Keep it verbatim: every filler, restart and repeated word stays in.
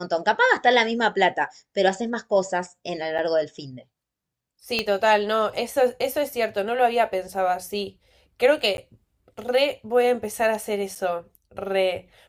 montón. Capaz gastás la misma plata, pero haces más cosas en a lo largo del finde. Sí, total, no, eso, eso es cierto, no lo había pensado así. Creo que re voy a empezar a hacer eso, re.